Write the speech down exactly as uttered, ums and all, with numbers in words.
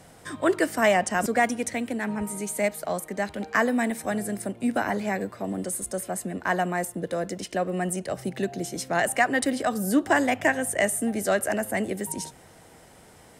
und gefeiert haben. Sogar die Getränkenamen haben sie sich selbst ausgedacht und alle meine Freunde sind von überall hergekommen und das ist das, was mir am allermeisten bedeutet. Ich glaube, man sieht auch, wie glücklich ich war. Es gab natürlich auch super leckeres Essen, wie soll es anders sein? Ihr wisst, ich